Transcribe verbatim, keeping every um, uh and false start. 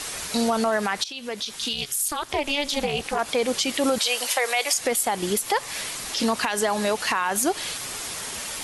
uma normativa de que só teria direito a ter o título de enfermeiro especialista, que no caso é o meu caso,